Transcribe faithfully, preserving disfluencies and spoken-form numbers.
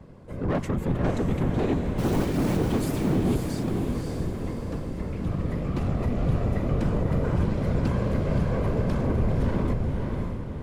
The retrofit had to be completed in just three weeks.